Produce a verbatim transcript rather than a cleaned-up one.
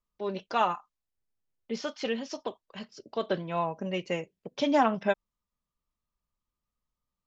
보니까 리서치를 했었던 했었거든요. 근데 이제 뭐 케냐랑 별